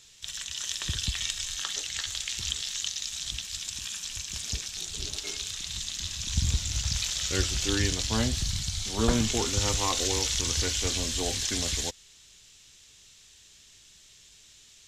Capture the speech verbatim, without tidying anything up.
There's the three in the frame. It's really important to have hot oil so the fish doesn't absorb too much oil.